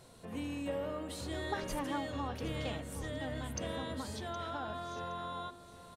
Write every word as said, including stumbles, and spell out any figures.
No matter how hard it gets, no matter how much it hurts,